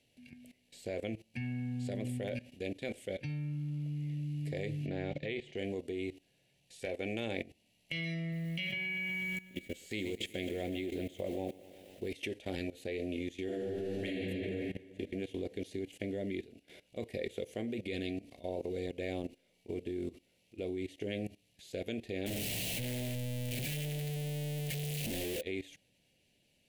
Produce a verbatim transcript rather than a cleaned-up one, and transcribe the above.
seven, seventh fret, then tenth fret. Okay, now A string will be seven, nine. You can see which finger I'm using, so I won't waste your time with saying use your ring finger. You can just look and see which finger I'm using. Okay, so from beginning all the way down, we'll do low E string, seven, ten. Now A string,